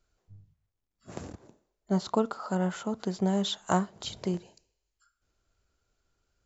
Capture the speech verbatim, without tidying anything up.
насколько хорошо ты знаешь а четыре